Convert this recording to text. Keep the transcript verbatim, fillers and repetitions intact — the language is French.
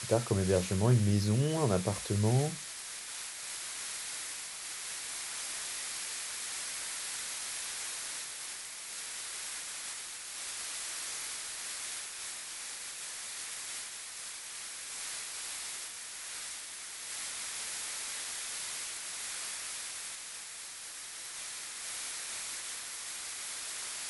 Plus tard comme hébergement, une maison, un appartement.